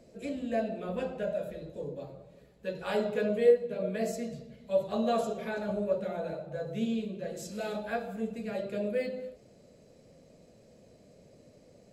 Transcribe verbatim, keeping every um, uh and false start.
إِلَّا الْمَوَدَّةَ فِي الْقُرْبَى. That I conveyed the message of Allah subhanahu wa ta'ala, the deen, the Islam, everything I conveyed